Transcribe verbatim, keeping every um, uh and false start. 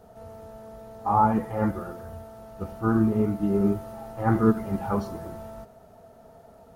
I. Amberg, the firm name being Amberg and Houseman.